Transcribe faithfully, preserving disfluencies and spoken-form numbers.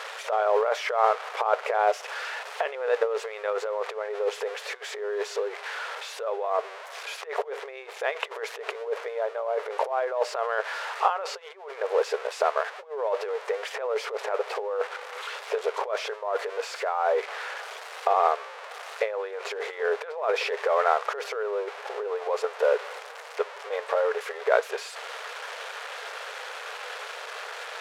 style restaurant, podcast. Anyone that knows me knows I won't do any of those things too seriously. So um, stick with me. Thank you for sticking with me. I know I've been quiet all summer. Honestly, you wouldn't have listened this summer. We were all doing things. Taylor Swift had a tour. There's a question mark in the sky. Um, aliens are here. There's a lot of shit going on. Chris really, really wasn't the, the main priority for you guys this